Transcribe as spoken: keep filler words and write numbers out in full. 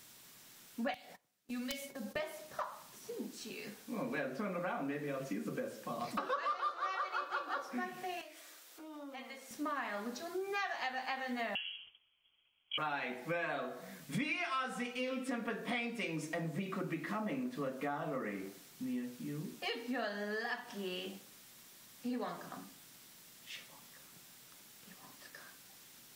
Well, you missed the best part, didn't you? Oh, well, turn around. Maybe I'll see the best part. I don't have anything but my face. Oh. And this smile, which you'll never, ever, ever know. Right, well, we are the Ill-Tempered Paintings, and we could be coming to a gallery near you. If you're lucky. He won't come.